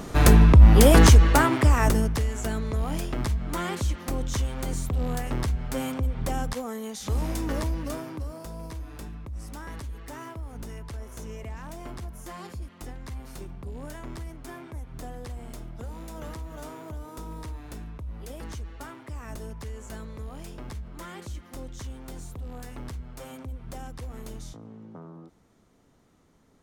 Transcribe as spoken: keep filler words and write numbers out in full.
Лечу по МКАДу, ты за мной. Мальчик, лучше не стой, ты не догонишь. Бум-бум-бум-бум. Смотри, кого ты потерял. Я под софитами, фигурами до металле. Рум-рум-рум-рум. Лечу по МКАДу, ты за мной. Мальчик, лучше не стой, ты не догонишь.